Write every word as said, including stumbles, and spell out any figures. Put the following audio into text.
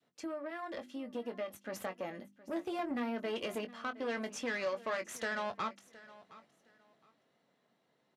to around a few gigabits per second. Lithium niobate is a popular material for external optical